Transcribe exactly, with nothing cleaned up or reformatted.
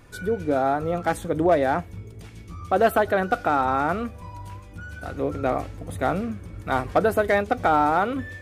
Juga nih yang kasus kedua ya. Pada saat kalian tekan, lalu kita fokuskan. Nah, pada saat kalian tekan